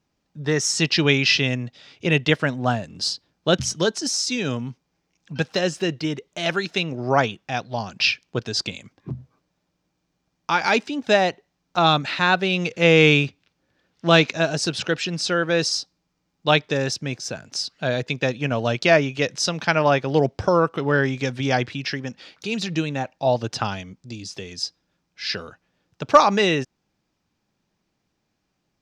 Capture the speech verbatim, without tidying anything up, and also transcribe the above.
this situation in a different lens. Let's let's assume Bethesda did everything right at launch with this game. I, I think that um, having a like a, a subscription service like this makes sense. I, I think that, you know, like, yeah, you get some kind of like a little perk where you get V I P treatment. Games are doing that all the time these days. Sure. The problem is